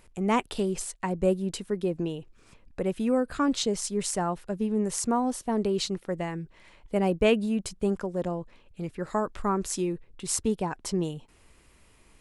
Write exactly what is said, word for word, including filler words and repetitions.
In that case, I beg you to forgive me. But if you are conscious yourself of even the smallest foundation for them, then I beg you to think a little, and if your heart prompts you, to speak out to me.